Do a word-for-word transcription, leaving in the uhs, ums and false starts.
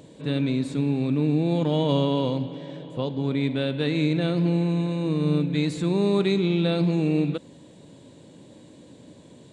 التمسوا نورا فضرب بينهم بسور له